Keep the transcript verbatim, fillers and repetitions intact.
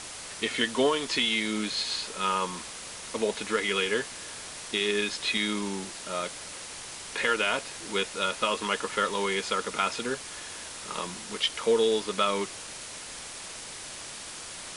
if you're going to use um, a voltage regulator, is to uh, pair that with a thousand microfarad low A S R capacitor, um, which totals about